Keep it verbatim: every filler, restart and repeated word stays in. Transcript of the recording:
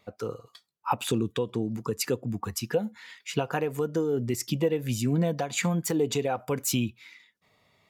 absolut totul bucățică cu bucățică și la care văd deschidere, viziune, dar și o înțelegere a părții